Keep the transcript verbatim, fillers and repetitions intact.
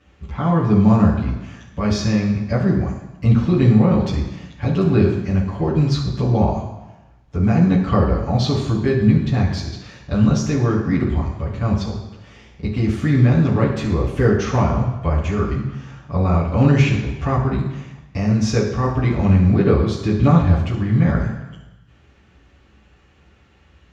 the power of the monarchy by saying everyone, including royalty, had to live in accordance with the law. The Magna Carta also forbid new taxes unless they were agreed upon by council. It gave free men the right to a fair trial by jury, allowed ownership of property, and said property-owning widows did not have to remarry.